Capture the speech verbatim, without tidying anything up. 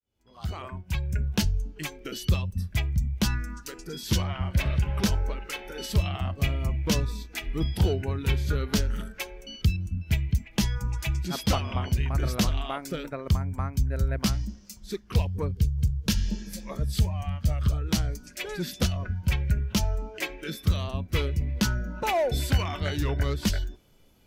Gaan in de stad met de zware klappen, met de zware bas. We trommelen ze weg. Ze staan in de straten. Ze klappen voor het zware geluid. Ze staan in de straten. Zware jongens.